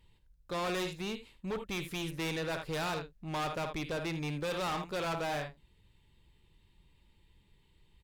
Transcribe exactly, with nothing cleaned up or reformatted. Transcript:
College दी मुट्टी fees देने दा ख्याल माता पिता दी नींदर हराम करा दा है।